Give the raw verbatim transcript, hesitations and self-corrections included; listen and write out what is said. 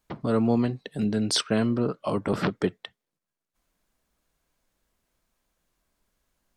for a moment and then scramble out of a pit.